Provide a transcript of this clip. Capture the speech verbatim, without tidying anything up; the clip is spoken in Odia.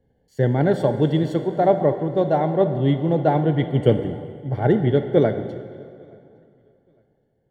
ସେମାନେ ସବୁ ଜିନିଷକୁ ତାର ପ୍ରକୃତ ଦାମର ଦୁଇ ଗୁଣ ଦାମରେ ବିକୁଛନ୍ତି। ଭାରି ବିରକ୍ତ ଲାଗୁଛି।